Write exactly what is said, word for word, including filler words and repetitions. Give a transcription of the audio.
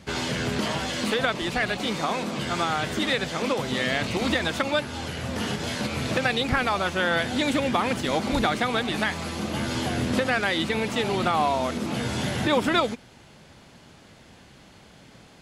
随着比赛的进程，那么激烈的程度也逐渐的升温。现在您看到的是英雄榜九孤角枪文比赛，现在呢已经进入到六十六。